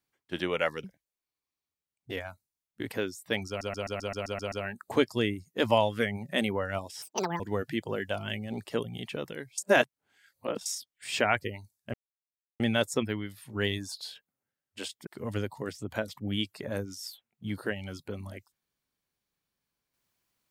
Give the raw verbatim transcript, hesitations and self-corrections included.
to do whatever. Yeah, because things aren't, aren't quickly evolving anywhere else in the world where people are dying and killing each other. That was shocking. I mean, that's something we've raised just over the course of the past week as Ukraine has been like